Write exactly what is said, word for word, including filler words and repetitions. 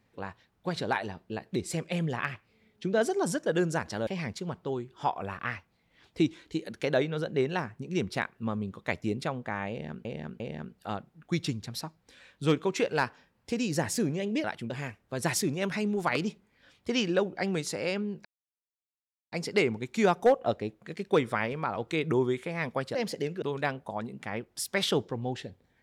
là quay trở lại là, là để xem em là ai. Chúng ta rất là rất là đơn giản trả lời khách hàng trước mặt tôi họ là ai. Thì, thì cái đấy nó dẫn đến là những cái điểm chạm mà mình có cải tiến trong cái, cái, cái uh, quy trình chăm sóc. Rồi câu chuyện là thế thì giả sử như anh biết lại chúng ta hàng, và giả sử như em hay mua váy đi, thế thì lâu anh mới sẽ anh sẽ để một cái quy rờ code ở cái, cái, cái quầy váy mà ok đối với khách hàng quay trở lại em sẽ đến cửa tôi đang có những cái special promotion.